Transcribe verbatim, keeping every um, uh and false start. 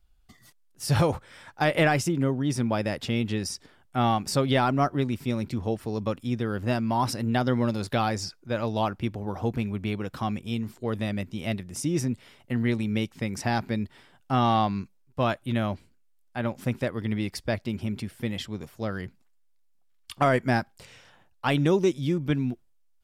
So, I, and I see no reason why that changes. Um, so yeah, I'm not really feeling too hopeful about either of them. Moss, another one of those guys that a lot of people were hoping would be able to come in for them at the end of the season and really make things happen. Um, but, you know, I don't think that we're going to be expecting him to finish with a flurry. All right, Matt, I know that you've been